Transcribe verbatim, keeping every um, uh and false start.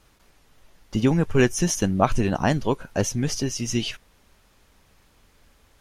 Die junge Polizistin machte den Eindruck, als müsste sie sich